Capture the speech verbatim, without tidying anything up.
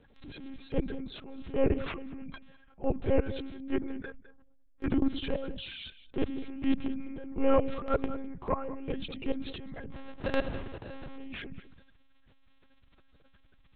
The sentence was very frequent. All parents were indignant. It was judged that he was median and wealth rather than the crime alleged against him had nation.